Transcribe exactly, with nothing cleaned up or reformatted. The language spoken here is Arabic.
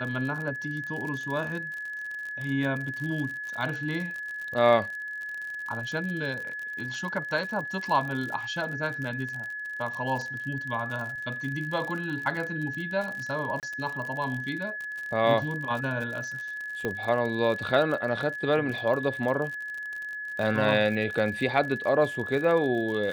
لما النحلة بتيجي تقرص واحد هي بتموت، عارف ليه؟ اه علشان الشوكة بتاعتها بتطلع من الأحشاء بتاعت معدتها، فخلاص بتموت بعدها، فبتديك بقى كل الحاجات المفيدة بسبب قرصة نحلة طبعا مفيدة، اه وبتموت بعدها للأسف. سبحان الله. تخيل انا أنا خدت بالي من الحوار ده في مره. انا اه يعني كان في حد اتقرص وكده و...